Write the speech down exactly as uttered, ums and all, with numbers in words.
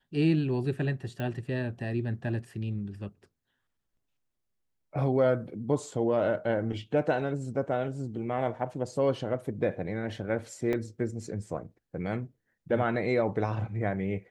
ايه الوظيفة اللي انت اشتغلت فيها تقريبا ثلاث سنين بالظبط؟ هو بص هو آه، مش داتا اناليسيس داتا اناليسيس بالمعنى الحرفي، بس هو شغال في الداتا، لان انا شغال في سيلز بيزنس انسايد. تمام. ده مم. معناه ايه او بالعربي يعني ايه؟